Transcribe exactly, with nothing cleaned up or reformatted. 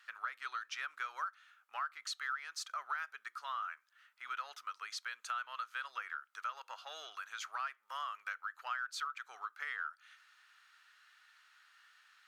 and regular gym-goer, Mark experienced a rapid decline. He would ultimately spend time on a ventilator, develop a hole in his right lung that required surgical repair.